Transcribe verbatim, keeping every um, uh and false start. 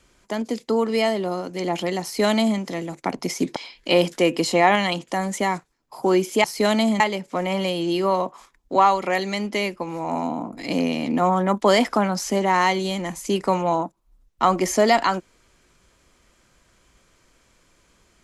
bastante turbia de, lo, de las relaciones entre los participantes, este, que llegaron a instancias judiciales, ponele y digo, wow, realmente como eh, no, no podés conocer a alguien así como, aunque sola, aunque